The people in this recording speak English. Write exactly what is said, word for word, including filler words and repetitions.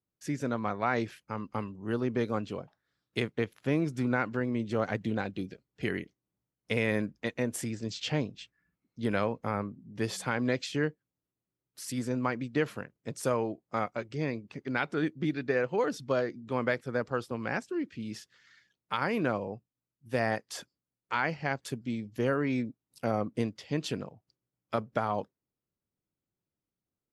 season of my life, I'm I'm really big on joy. If if things do not bring me joy, I do not do them, period. And and, and seasons change. You know, um, this time next year, season might be different. And so, uh, again, not to beat a dead horse, but going back to that personal mastery piece, I know that I have to be very um, intentional about